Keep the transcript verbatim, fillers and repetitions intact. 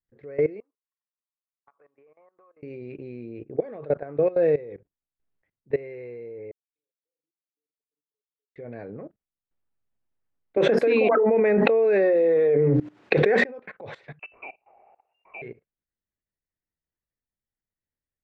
trading, aprendiendo y, y bueno, tratando de, de ¿no? Entonces estoy sí. como en un momento de que estoy haciendo otras cosas.